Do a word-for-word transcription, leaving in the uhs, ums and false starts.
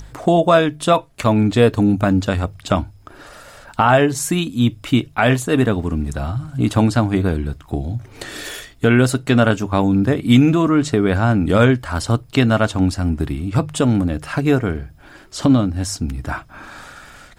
포괄적 경제 동반자 협정 알씨이피, 알셉이라고 부릅니다. 이 정상회의가 열렸고 열여섯 개 나라 주 가운데 인도를 제외한 열다섯 개 나라 정상들이 협정문에 타결을 선언했습니다.